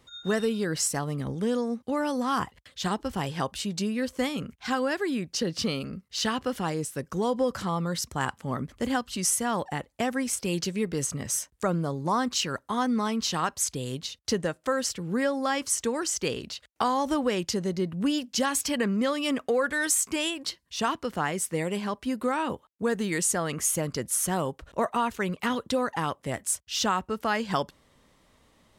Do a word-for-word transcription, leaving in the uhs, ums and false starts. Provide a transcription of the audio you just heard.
Whether you're selling a little or a lot, Shopify helps you do your thing, however you cha-ching. Shopify is the global commerce platform that helps you sell at every stage of your business. From the launch your online shop stage to the first real-life store stage, all the way to the did we just hit a million orders stage. Shopify's there to help you grow. Whether you're selling scented soap or offering outdoor outfits, Shopify helps.